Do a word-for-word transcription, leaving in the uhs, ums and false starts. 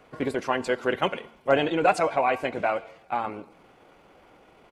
because they're trying to create a company, right? And you know, that's how, how I think about um,